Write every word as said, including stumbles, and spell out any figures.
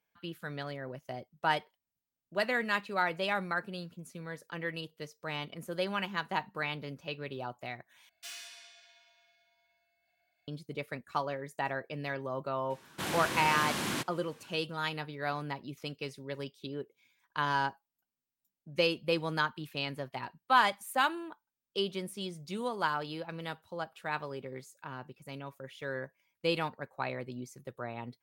be familiar with it, but whether or not you are, they are marketing consumers underneath this brand. And so they want to have that brand integrity out there. Change the different colors that are in their logo, or add a little tagline of your own that you think is really cute. Uh, they, they will not be fans of that. But some agencies do allow you. I'm going to pull up Travel Leaders uh, because I know for sure they don't require the use of the brand.